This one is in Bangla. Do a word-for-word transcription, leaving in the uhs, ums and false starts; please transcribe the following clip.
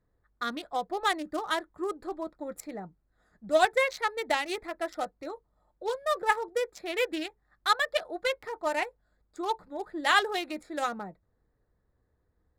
আমি অপমানিত আর ক্রুদ্ধ বোধ করছিলাম, দরজার সামনে দাঁড়িয়ে থাকা সত্ত্বেও অন্য গ্রাহকদের ছেড়ে দিয়ে আমাকে উপেক্ষা করায় চোখমুখ লাল হয়ে গেছিল আমার।